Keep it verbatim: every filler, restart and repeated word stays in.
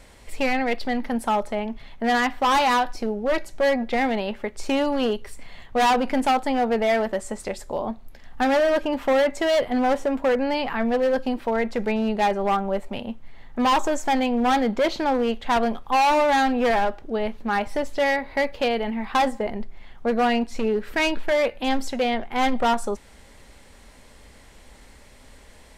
here in Richmond consulting, and then I fly out to Würzburg, Germany for two weeks where I'll be consulting over there with a sister school. I'm really looking forward to it, and most importantly, I'm really looking forward to bringing you guys along with me. I'm also spending one additional week traveling all around Europe with my sister, her kid, and her husband. We're going to Frankfurt, Amsterdam, and Brussels.